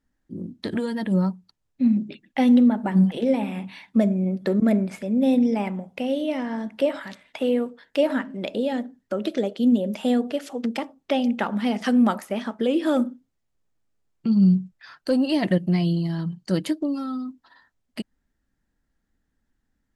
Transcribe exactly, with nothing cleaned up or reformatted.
tự đưa ra được. Ừ. Ê, nhưng mà Ừ. bạn nghĩ là mình tụi mình sẽ nên làm một cái ờ, kế hoạch theo kế hoạch để ờ, tổ chức lễ kỷ niệm theo cái phong cách trang trọng hay là thân mật sẽ hợp lý hơn? Ừ. Tôi nghĩ là đợt này ờ, tổ chức